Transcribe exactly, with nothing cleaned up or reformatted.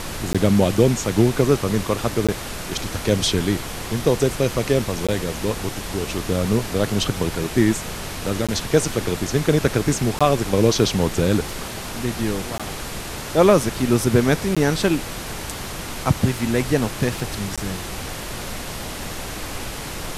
זה גם מועדון סגור כזה, תמיד כל אחד כזה, יש לי את הקמפ שלי. אם אתה רוצה להצטרף לקמפ, אז רגע, אז בוא, בוא תפגוש אותנו, ורק אם יש לך כבר כרטיס, ואז גם יש לך כסף לכרטיס, ואם קנית כרטיס מאוחר, זה כבר לא שש מאות, זה אלף. בדיוק. לא, לא, זה כאילו, זה באמת עניין של הפריבילגיה נוטפת מזה.